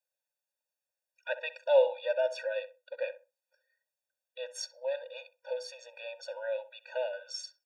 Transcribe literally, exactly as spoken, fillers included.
I think, oh, yeah, that's right. Okay. It's win eight postseason games in a row because